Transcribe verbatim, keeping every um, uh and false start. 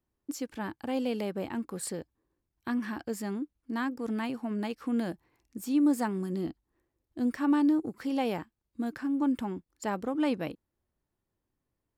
मानसिफ्रा रायलायलायबाय आंखौसो, आंहा ओजों ना गुरनाय हमनायखौनो जि मोजां मोनो, ओंखामानो उखैलाया, मोखां गन्थं जाब्रबलायबाय।